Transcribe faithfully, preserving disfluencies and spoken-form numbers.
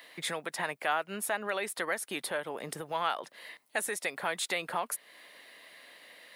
Regional Botanic Gardens and released a rescue turtle into the wild. Assistant coach Dean Cox